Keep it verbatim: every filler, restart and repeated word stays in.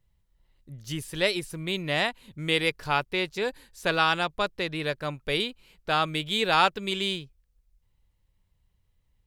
जिसलै इस म्हीनै मेरे खाते च सलाना भत्ते दी रकम पेई तां मिगी राह्त मिली।